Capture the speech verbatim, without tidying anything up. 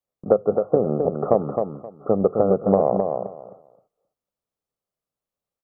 that the thing had come from the planet Mars.